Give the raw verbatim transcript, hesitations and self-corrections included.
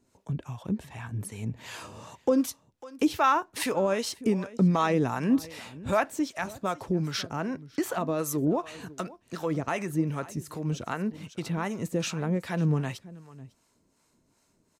und auch im Fernsehen. Und ich war für euch in Mailand. Hört sich erstmal komisch an, ist aber so. Ähm, royal gesehen hört sich es komisch an. Italien ist ja schon lange keine Monarchie.